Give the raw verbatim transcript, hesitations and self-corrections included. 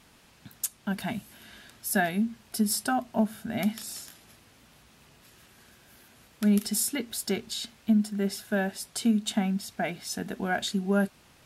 Okay, so to start off this, we need to slip stitch into this first two chain space so that we're actually working